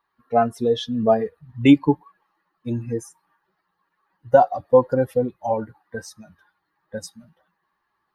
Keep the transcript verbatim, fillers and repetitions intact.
translation by D. Cook in his "The Apocryphal Old Testament". Testament.